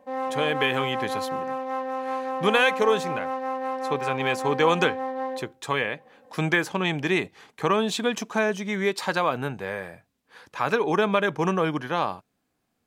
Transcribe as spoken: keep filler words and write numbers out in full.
저의 매형이 되셨습니다. 누나의 결혼식 날 소대장님의 소대원들, 즉 저의 군대 선우님들이 결혼식을 축하해주기 위해 찾아왔는데 다들 오랜만에 보는 얼굴이라